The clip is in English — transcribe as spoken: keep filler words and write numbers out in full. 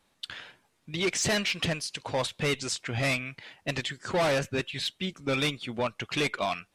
The extension tends to cause pages to hang, and it requires that you speak the link you want to click on.